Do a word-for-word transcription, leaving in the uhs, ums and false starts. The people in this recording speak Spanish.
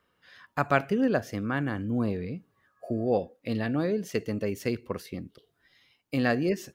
A partir de la semana nueve, jugó en la nueve el setenta y seis por ciento, en la diez